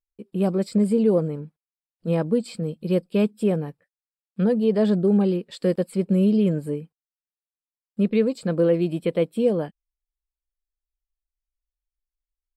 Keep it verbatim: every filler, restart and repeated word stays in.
яблочно-зеленым. Необычный, редкий оттенок. Многие даже думали, что это цветные линзы. Непривычно было видеть это тело,